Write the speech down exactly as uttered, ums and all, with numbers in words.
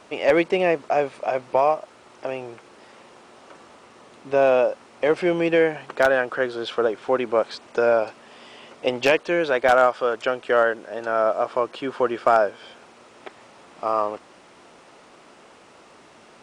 I mean, everything I've I've I've bought. I mean, the air fuel meter, got it on Craigslist for like forty bucks. The injectors I got off a junkyard and uh, off a Q forty-five. Um,